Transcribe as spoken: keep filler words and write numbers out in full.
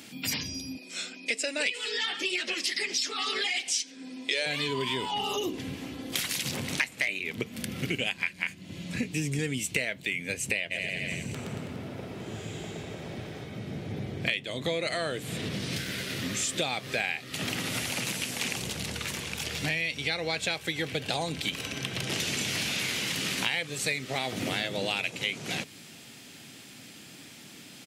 It's a knife. You will not be able to control it. Yeah, neither would you. I stab. Just let me stab things. I stab things. Hey, don't go to Earth. You stop that. Man, you gotta watch out for your badonkey. I have the same problem. I have a lot of cake now.